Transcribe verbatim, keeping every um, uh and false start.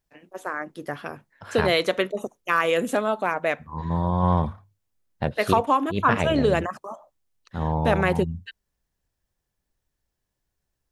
ภาษาอังกฤษอะค่ะส่วนใหญ่ครับจะเป็นภาษากายกันซะมากกว่าแบบอ๋อแบบแต่เขาพร้อมให้ชี้ไปความช่วยเหลือะไรอย่างงี้อนะคะอ๋แบบหมายถึงอ